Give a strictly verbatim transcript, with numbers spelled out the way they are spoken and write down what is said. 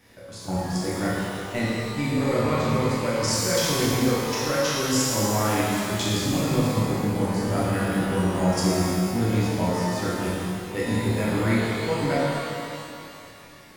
Small mistake there. And he wrote a bunch of books, but especially he wrote Treacherous Alliance, which is one of the most important books about American foreign policy, Middle East policy, certainly, that you could ever read. Welcome back.